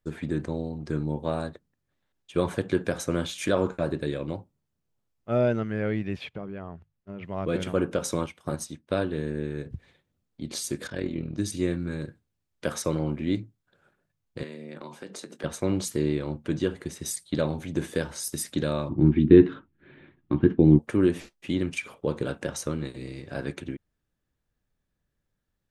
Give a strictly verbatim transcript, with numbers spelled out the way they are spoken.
philosophie dedans, de morale. Tu vois, en fait, le personnage, tu l'as regardé d'ailleurs, non? Ouais, non, mais oui, il est super bien. Hein, je me Ouais, rappelle. tu vois, Hein. le personnage principal, euh, il se crée une deuxième euh, personne en lui. Et en fait, cette personne, c'est, on peut dire que c'est ce qu'il a envie de faire, c'est ce qu'il a envie d'être. En fait, pendant tout le film, tu crois que la personne est avec lui.